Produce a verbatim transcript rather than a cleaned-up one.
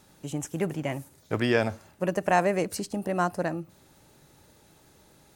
Jižinský, dobrý den. Dobrý den. Budete právě vy příštím primátorem?